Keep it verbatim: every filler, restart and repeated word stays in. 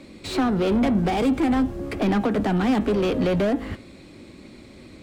වෙන්න බැරි තැනක් එනකොට තමයි අපි ලෙඩ